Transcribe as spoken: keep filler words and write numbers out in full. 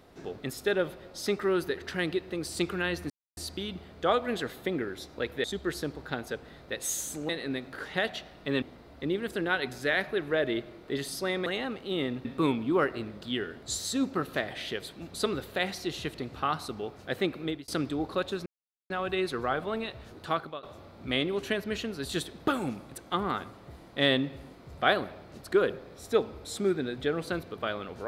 Instead of synchros that try and get things synchronized in speed, dog rings are fingers like this. Super simple concept that slam and then catch and then, and even if they're not exactly ready, they just slam, slam in, boom, you are in gear. Super fast shifts, some of the fastest shifting possible. I think maybe some dual clutches nowadays are rivaling it. Talk about manual transmissions, it's just boom, it's on. And violent, it's good. Still smooth in a general sense, but violent overall.